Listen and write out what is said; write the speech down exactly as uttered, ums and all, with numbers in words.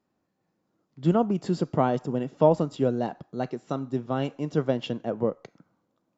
do not be too surprised when it falls onto your lap like it's some divine intervention at work